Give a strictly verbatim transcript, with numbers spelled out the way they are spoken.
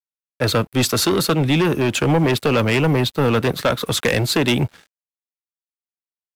Altså, hvis der sidder sådan en lille øh, tømmermester eller malermester eller den slags, og skal ansætte en,